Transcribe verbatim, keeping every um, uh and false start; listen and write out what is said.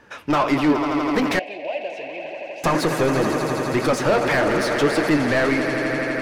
Now, if you think, why does her name sound so familiar? Because her parents, Josephine, married